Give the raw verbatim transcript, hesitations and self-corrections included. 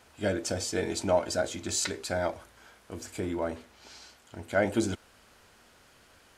You go to test it and it's not, it's actually just slipped out of the keyway. Okay, because of the